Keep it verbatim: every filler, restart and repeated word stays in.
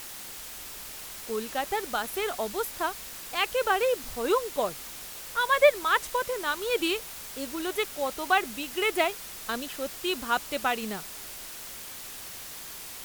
কলকাতার বাসের অবস্থা একেবারেই ভয়ঙ্কর! আমাদের মাঝপথে নামিয়ে দিয়ে এগুলো যে কতবার বিগড়ে যায় আমি সত্যিই ভাবতে পারি না।